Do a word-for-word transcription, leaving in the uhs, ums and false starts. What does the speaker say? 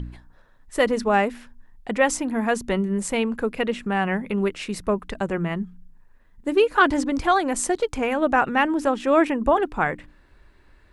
said his wife, addressing her husband in the same coquettish manner in which she spoke to other men. "The Vicomte has been telling us such a tale about Mademoiselle Georges and Bonaparte."